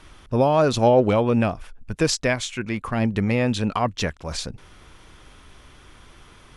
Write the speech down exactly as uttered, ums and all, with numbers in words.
The law is all well enough, but this dastardly crime demands an object lesson.